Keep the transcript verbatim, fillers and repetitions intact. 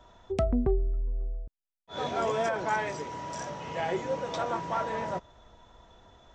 No, ve acá ese. Y ahí donde están las palas esas.